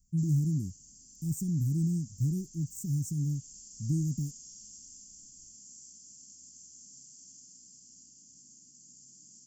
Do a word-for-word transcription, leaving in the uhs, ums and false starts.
टोलीहरूले असमभरि नै धेरै उत्साहसँग दुईवटा